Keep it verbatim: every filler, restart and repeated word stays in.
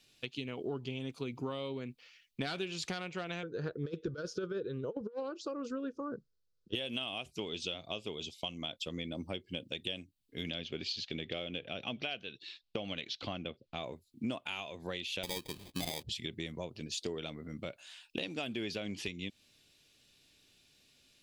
like, you know, organically grow. And now they're just kind of trying to have, make the best of it. And overall, I just thought it was really fun. Yeah, no, I thought it was a, I thought it was a fun match. I mean, I'm hoping that again, who knows where this is going to go. And it, I, I'm glad that Dominic's kind of out of, not out of Ray's shadow, because he's not obviously going to be involved in the storyline with him, but let him go and do his own thing. You know?